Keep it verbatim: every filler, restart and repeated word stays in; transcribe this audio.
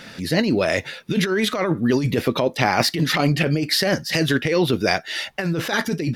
Anyway, the jury's got a really difficult task in trying to make sense, heads or tails of that. And the fact that they